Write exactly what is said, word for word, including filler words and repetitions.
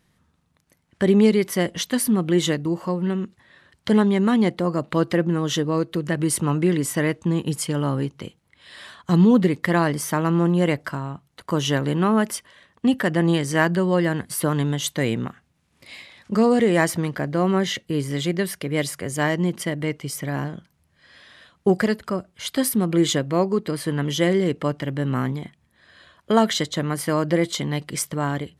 Primjerice, što smo bliže duhovnom, to nam je manje toga potrebno u životu da bismo bili sretni i cjeloviti. A mudri kralj Salomon je rekao, tko želi novac, nikada nije zadovoljan s onime što ima. Govori Jasminka Domaš iz židovske vjerske zajednice Bet Israel. Ukratko, što smo bliže Bogu, to su nam želje i potrebe manje. Lakše ćemo se odreći nekih stvari.